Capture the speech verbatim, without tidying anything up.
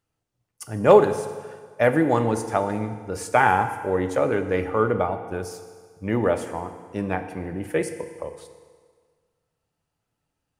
I noticed everyone was telling the staff or each other they heard about this new restaurant in that community Facebook post.